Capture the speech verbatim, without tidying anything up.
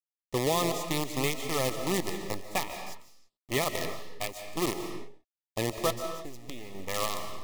The one sees nature as rooted and fast, the other as fluid, and impresses his being thereon.